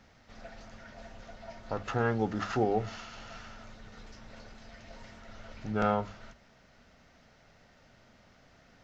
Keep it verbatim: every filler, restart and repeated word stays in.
Our pairing will be full. Now